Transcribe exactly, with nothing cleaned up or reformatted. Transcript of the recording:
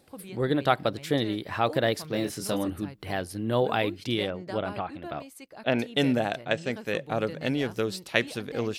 We're going to talk about the Trinity. How could I explain this to someone who has no idea what I'm talking about? And in that, I think that out of any of those types of illustrations,